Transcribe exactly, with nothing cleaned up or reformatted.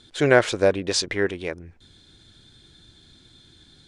Soon after that, he disappeared again.